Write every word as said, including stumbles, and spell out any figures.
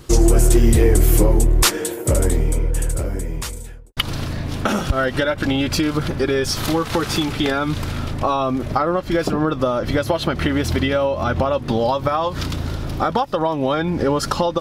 What's the info? Alright, good afternoon YouTube. It is four fourteen p m Um, I don't know if you guys remember the, if you guys watched my previous video, I bought a blow valve. I bought the wrong one. It was called